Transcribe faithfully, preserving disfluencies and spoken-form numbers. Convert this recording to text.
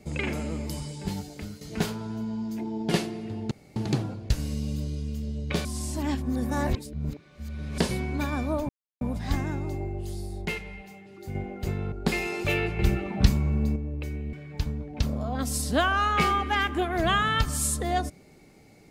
That's my old house. Oh, I saw that grass